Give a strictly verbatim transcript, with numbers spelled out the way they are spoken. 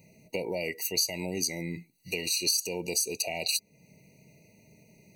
but like for some reason there's just still this attached